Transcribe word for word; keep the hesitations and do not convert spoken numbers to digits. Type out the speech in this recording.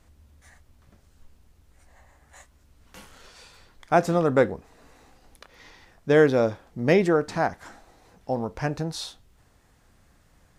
That's another big one. There's a major attack on repentance